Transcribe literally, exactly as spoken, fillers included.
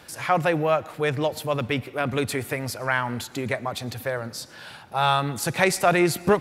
How do they work with lots of other Bluetooth things around? Do you get much interference? Um, so case studies, Brook